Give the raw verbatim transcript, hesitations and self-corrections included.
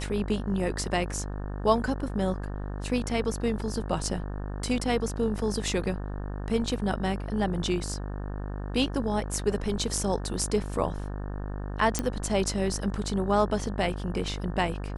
three beaten yolks of eggs, one cup of milk, three tablespoonfuls of butter, two tablespoonfuls of sugar, a pinch of nutmeg and lemon juice. Beat the whites with a pinch of salt to a stiff froth. Add to the potatoes and put in a well-buttered baking dish and bake.